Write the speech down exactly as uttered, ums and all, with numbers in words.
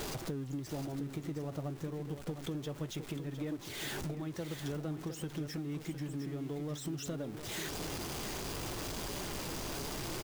Автоөзүн ислам мамлекети деп атаган террордук топтон жапа чеккендерге гуманитардык жардам көрсөтүү үчүн эки жүз миллион доллар сунуштады.